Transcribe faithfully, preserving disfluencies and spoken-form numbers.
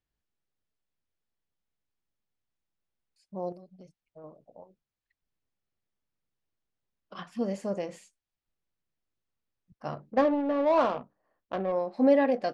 そうなんですよ。あ、そうです、そうです。なんか、旦那は、あの、褒められた